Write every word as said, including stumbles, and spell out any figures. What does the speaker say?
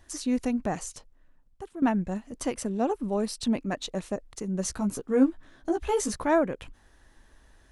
as you think best. But remember, it takes a lot of voice to make much effect in this concert room, and the place is crowded.